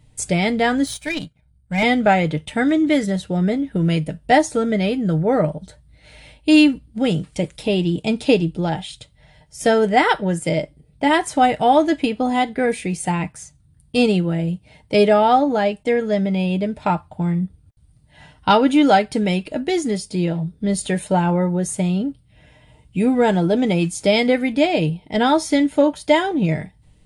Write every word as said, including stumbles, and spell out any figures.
stand down the street, ran by a determined businesswoman who made the best lemonade in the world. He winked at Katy, and Katy blushed. So that was it. That's why all the people had grocery sacks. Anyway, they'd all like their lemonade and popcorn. "How would you like to make a business deal?" Mister Flower was saying. "You run a lemonade stand every day, and I'll send folks down here.